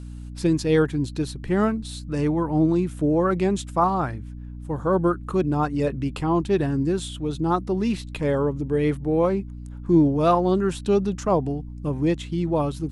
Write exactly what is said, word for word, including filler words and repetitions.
Since Ayrton's disappearance, they were only four against five, for Herbert could not yet be counted, and this was not the least care of the brave boy, who well understood the trouble of which he was the